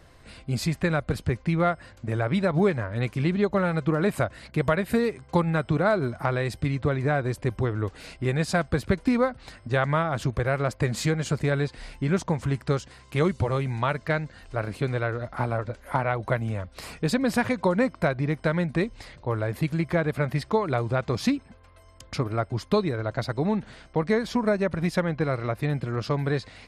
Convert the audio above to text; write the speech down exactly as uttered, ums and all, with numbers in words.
Insiste en la perspectiva de la vida buena, en equilibrio con la naturaleza, que parece connatural a la espiritualidad de este pueblo. Y en esa perspectiva llama a superar las tensiones sociales y los conflictos que hoy por hoy marcan la región de la Araucanía. Ese mensaje conecta directamente con la encíclica de Francisco Laudato Si, sobre la custodia de la casa común, porque subraya precisamente la relación entre los hombres